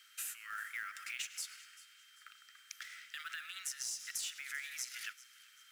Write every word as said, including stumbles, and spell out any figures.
for your applications. And what that means is it should be very easy to